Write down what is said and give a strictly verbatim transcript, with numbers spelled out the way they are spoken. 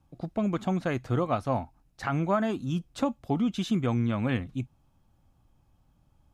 국방부 청사에 들어가서 장관의 이첩 보류 지시 명령을 이